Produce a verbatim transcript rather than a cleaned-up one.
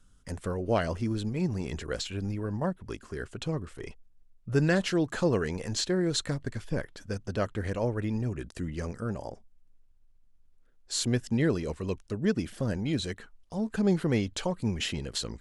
and for a while he was mainly interested in the remarkably clear photography, the natural coloring and stereoscopic effect that the doctor had already noted through young Ernol. Smith nearly overlooked the really fine music, all coming from a talking machine of some